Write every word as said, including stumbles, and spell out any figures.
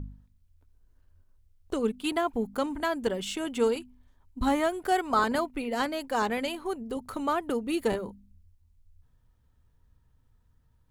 તુર્કીના ભૂકંપના દૃશ્યો જોઈ ભયંકર માનવ પીડાને કારણે હું દુઃખમાં ડૂબી ગયો.